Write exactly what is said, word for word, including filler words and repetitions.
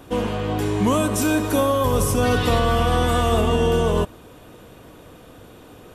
मुझको सता